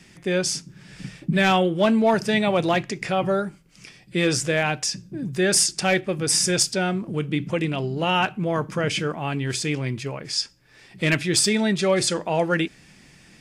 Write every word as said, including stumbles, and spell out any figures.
this. Now, one more thing I would like to cover is that this type of a system would be putting a lot more pressure on your ceiling joists. And if your ceiling joists are already